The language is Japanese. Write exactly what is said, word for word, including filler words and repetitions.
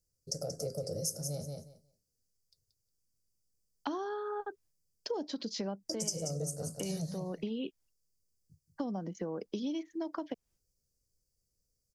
とかっていうことですかね。あーとはちょっと違って、違うんですか。えっと、いそうなんですよ。イギリスのカフェ